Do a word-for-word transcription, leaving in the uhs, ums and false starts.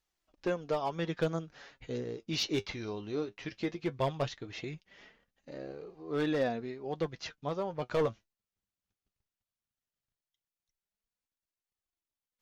Baktığımda Amerika'nın e, iş etiği oluyor. Türkiye'deki bambaşka bir şey. E, Öyle yani bir, o da bir çıkmaz ama bakalım.